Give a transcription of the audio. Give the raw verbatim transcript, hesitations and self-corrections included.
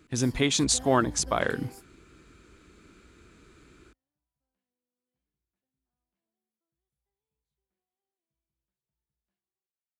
His impatient scorn expired.